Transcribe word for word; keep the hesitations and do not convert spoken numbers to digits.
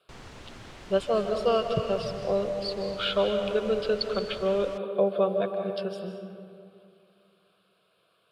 Lesser Wizard has also shown limited control over magnetism.